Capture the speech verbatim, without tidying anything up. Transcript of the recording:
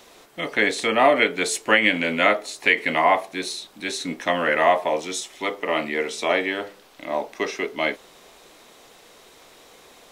Okay, so now that the spring and the nut's taken off, this this can come right off. I'll just flip it on the other side here, and I'll push with my